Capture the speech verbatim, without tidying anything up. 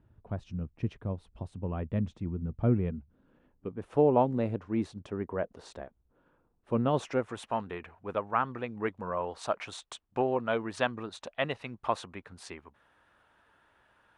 question of Chichikov's possible identity with Napoleon, but before long they had reason to regret the step. For Nozdrev responded with a rambling rigmarole such as bore no resemblance to anything possibly conceivable.